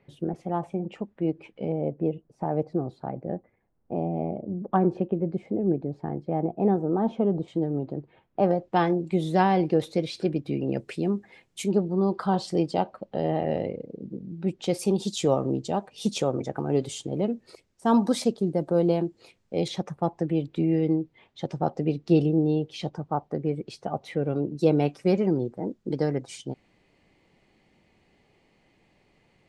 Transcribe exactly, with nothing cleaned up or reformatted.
Mesela senin çok büyük e, bir servetin olsaydı e, aynı şekilde düşünür müydün sence? Yani en azından şöyle düşünür müydün? Evet, ben güzel gösterişli bir düğün yapayım. Çünkü bunu karşılayacak e, bütçe seni hiç yormayacak. Hiç yormayacak ama öyle düşünelim. Sen bu şekilde böyle e, şatafatlı bir düğün, şatafatlı bir gelinlik, şatafatlı bir işte atıyorum yemek verir miydin? Bir de öyle düşünelim.